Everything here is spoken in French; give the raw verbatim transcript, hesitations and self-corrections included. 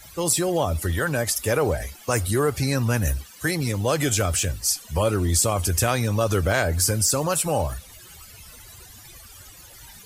Those you'll want for your next getaway, like European linen, premium luggage options, buttery soft Italian leather bags, and so much more.